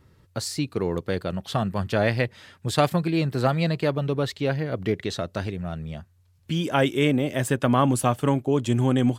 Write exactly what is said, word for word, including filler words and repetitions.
अस्सी करोड़ रुपए का नुकसान पहुंचाया है। मुसाफिरों के लिए इंतजामिया ने क्या बंदोबस्त किया है, अपडेट के साथ ताहिर इमरान मियां। पी आई ए ने ऐसे तमाम मुसाफिरों को जिन्होंने